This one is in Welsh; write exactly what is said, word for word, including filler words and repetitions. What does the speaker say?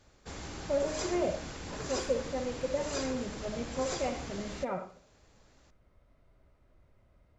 Oes fi, achos eithon ni gyda rhain i brynu popeth yn y siop.